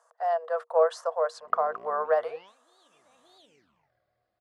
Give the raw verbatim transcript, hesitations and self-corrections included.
And, of course, the horse and cart were ready.